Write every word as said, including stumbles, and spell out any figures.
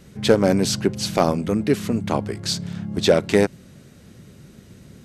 which are manuscripts found on different topics, which are carefully